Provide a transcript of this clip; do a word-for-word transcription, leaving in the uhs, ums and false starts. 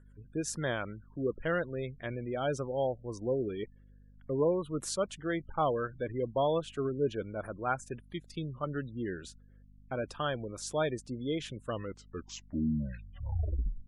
this man, who apparently, and in the eyes of all, was lowly, arose with such great power that he abolished a religion that had lasted fifteen hundred years, at a time when the slightest deviation from it exposed